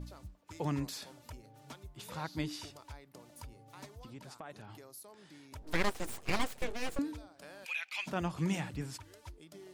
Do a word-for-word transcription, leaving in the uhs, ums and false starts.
Und ich frage mich, wie geht es weiter? War das jetzt erst gewesen? Oder kommt da noch mehr? Dieses